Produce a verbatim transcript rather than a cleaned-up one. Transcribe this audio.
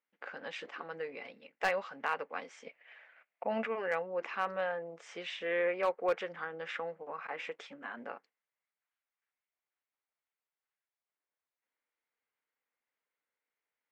可能是他们的原因，但有很大的关系。公众人物他们其实要过正常人的生活还是挺难的。